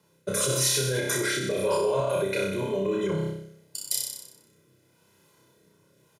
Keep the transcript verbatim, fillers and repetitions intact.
Un traditionnel clocher bavarois avec un dôme en oignon.